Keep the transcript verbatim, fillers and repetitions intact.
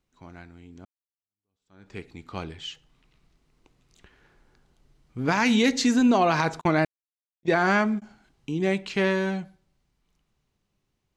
کنن و اینا، داستان تکنیکالش. و یه چیز ناراحت کننده دیدم اینه که